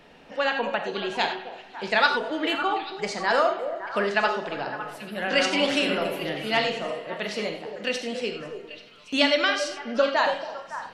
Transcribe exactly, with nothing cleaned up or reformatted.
pueda compatibilizar el trabajo público de senador con el trabajo privado. Restringirlo, finalizo, Presidenta, restringirlo. Y además dotar